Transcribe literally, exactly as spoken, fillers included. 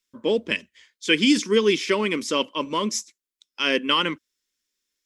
bullpen. So he's really showing himself amongst a non